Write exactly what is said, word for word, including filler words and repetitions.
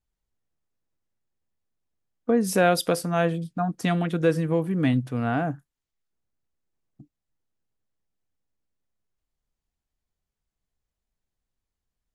Pois é, os personagens não tinham muito desenvolvimento, né?